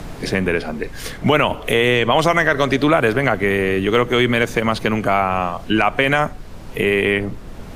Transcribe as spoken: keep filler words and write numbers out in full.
que sea interesante. Bueno, eh, vamos a arrancar con titulares. Venga, que yo creo que hoy merece más que nunca la pena. Eh,